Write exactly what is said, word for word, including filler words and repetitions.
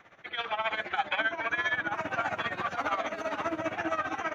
কেউ দাঁড়াবেন না, দয়া করে